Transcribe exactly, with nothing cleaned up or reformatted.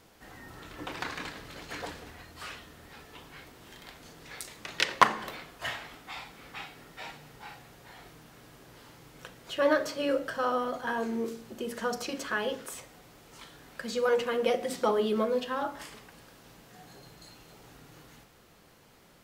Try not to curl um, these curls too tight, because you want to try and get this volume on the top.